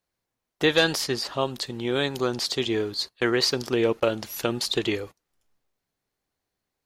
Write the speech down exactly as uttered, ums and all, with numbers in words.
Devens is home to New England Studios, a recently opened film studio.